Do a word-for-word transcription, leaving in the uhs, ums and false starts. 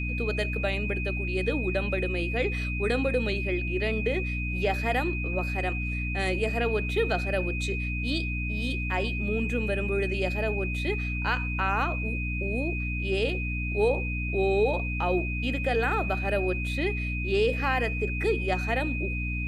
துவதற்கு பயன்படுத்தக்கூடியது உடம்படுமைகள். உடம்படுமைகள் இரண்டு, யகரம் வகரம். யகர ஒற்று வகர ஒற்று. இ இ ஐ மூன்றும் வரும்பொழுது யகர ஒற்று. அ ஆ உ ஊ ஏ ஓ ஓ ஔ இதுக்கெல்லாம் வகர ஒற்று. ஏகாரத்திற்கு யகரம்